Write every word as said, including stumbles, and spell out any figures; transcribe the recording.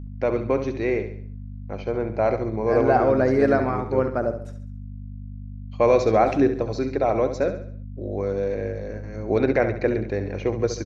طب البادجت ايه؟ عشان انت عارف الموضوع ده لا، مهم بالنسبة لي قليلة مع اليومين جوه دول. البلد. خلاص ابعت لي التفاصيل كده على الواتساب و... ونرجع نتكلم تاني اشوف بس